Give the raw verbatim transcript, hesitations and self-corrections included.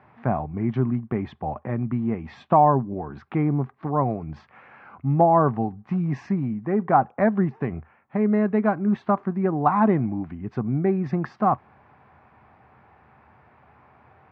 Fell, Major League Baseball, N B A, Star Wars, Game of Thrones, Marvel, D C. They've got everything. Hey man, they got new stuff for the Aladdin movie. It's amazing stuff.